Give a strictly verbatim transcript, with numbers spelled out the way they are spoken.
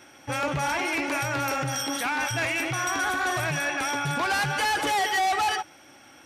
by